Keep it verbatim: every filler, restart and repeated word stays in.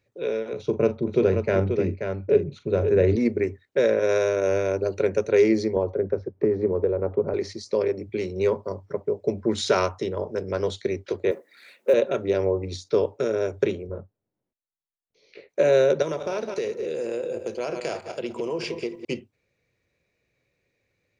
eh, soprattutto dai canti, dai canti eh, scusate, dai libri, eh, dal trentatreesimo al trentasettesimo della Naturalis Historia di Plinio, no? Proprio compulsati, no? Nel manoscritto che eh, abbiamo visto eh, prima. Eh, da una parte eh, Petrarca riconosce che